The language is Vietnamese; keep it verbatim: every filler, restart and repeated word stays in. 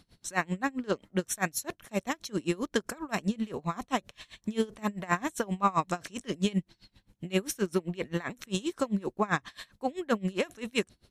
dạng năng lượng được sản xuất khai thác chủ yếu từ các loại nhiên liệu hóa thạch như than đá, dầu mỏ và khí tự nhiên. Nếu sử dụng điện lãng phí không hiệu quả, cũng đồng nghĩa với việc